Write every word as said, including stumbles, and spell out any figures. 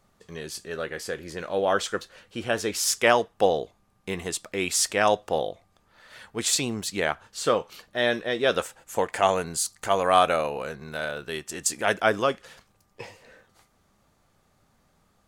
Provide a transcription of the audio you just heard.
And is like I said, he's in O R scripts. He has a scalpel in his a scalpel, which seems yeah. So and, and yeah, the Fort Collins, Colorado, and uh, the, it's, it's I I like.